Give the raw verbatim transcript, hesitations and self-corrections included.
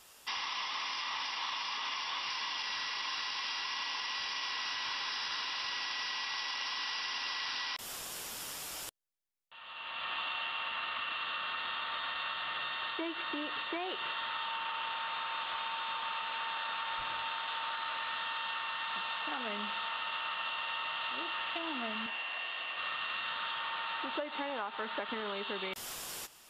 sixty-six, it's coming, it's coming. Just like turn it off for a second and wait for me.